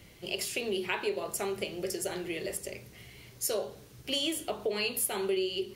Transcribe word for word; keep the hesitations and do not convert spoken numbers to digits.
extremely happy about something which is unrealistic. So please appoint somebody